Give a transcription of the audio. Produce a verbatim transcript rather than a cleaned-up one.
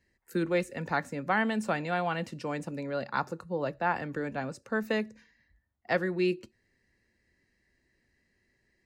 Food waste impacts the environment, so I knew I wanted to join something really applicable like that, and Brew and Dine was perfect. Every week,